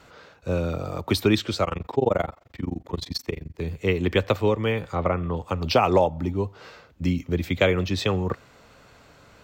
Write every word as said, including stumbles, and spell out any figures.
Uh, questo rischio sarà ancora più consistente e le piattaforme avranno, hanno già l'obbligo di verificare che non ci sia un